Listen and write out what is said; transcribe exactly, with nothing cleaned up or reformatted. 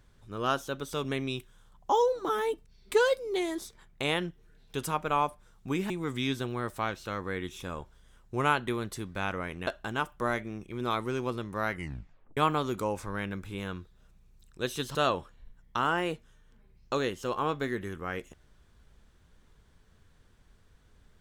The last episode made me, oh my goodness. And to top it off, we have reviews and we're a five star rated show. We're not doing too bad right now. Enough bragging, even though I really wasn't bragging. Y'all know the goal for Random P M. Let's just, so, I, okay, so I'm a bigger dude, right?